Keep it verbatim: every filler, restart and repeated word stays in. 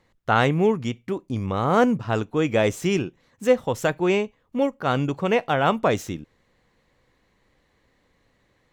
তাই মোৰ গীতটো ইমান ভালকৈ গাইছিল যে সঁচাকৈয়ে মোৰ কাণ দুখনে আৰাম পাইছিল